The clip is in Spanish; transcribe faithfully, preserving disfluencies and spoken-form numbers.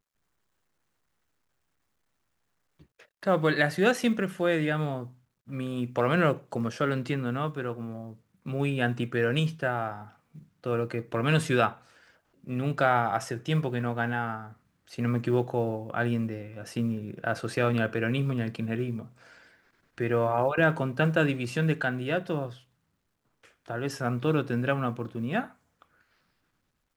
Claro, pues la ciudad siempre fue, digamos, mi, por lo menos como yo lo entiendo, ¿no? Pero como muy antiperonista, todo lo que, por lo menos ciudad. Nunca, hace tiempo que no gana, si no me equivoco, alguien de así ni asociado ni al peronismo ni al kirchnerismo. Pero ahora con tanta división de candidatos, tal vez Santoro tendrá una oportunidad.